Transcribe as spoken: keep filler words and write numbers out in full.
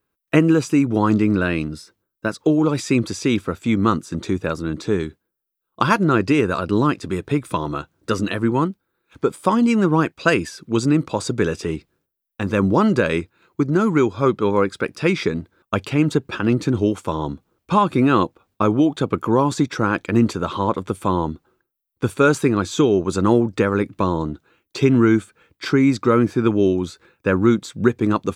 Endlessly winding lanes. That's all I seemed to see for a few months in two thousand two. I had an idea that I'd like to be a pig farmer, doesn't everyone? But finding the right place was an impossibility. And then one day, with no real hope or expectation, I came to Pannington Hall Farm. Parking up, I walked up a grassy track and into the heart of the farm. The first thing I saw was an old derelict barn, tin roof, trees growing through the walls, their roots ripping up the